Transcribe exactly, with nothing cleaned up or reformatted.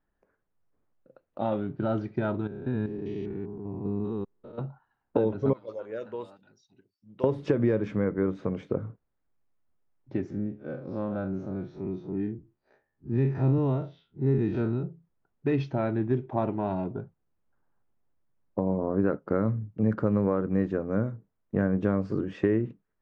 Abi birazcık yardım et. Ben de Olsun o sana kadar ya. Dost, ben soruyorum. dostça bir yarışma yapıyoruz sonuçta. Kesinlikle. O zaman ben de sana bir soru sorayım. Ne kanı var ne de canı. Beş tanedir parmağı abi. Aa, bir dakika. Ne kanı var ne canı. Yani cansız bir şey.